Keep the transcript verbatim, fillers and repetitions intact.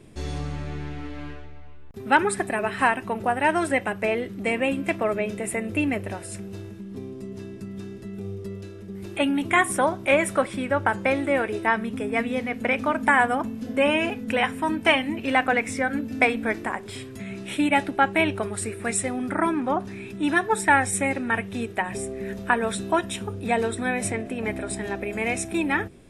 Vamos a trabajar con cuadrados de papel de veinte por veinte centímetros. En mi caso he escogido papel de origami que ya viene precortado de Clairefontaine y la colección Paper Touch. Gira tu papel como si fuese un rombo y vamos a hacer marquitas a los ocho y a los nueve centímetros en la primera esquina